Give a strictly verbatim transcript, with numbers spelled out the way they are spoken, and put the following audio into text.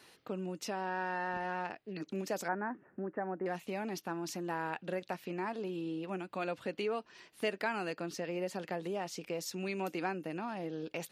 Con mucha, muchas ganas, mucha motivación. Estamos en la recta final y, bueno, con el objetivo cercano de conseguir esa alcaldía, así que es muy motivante, ¿no? El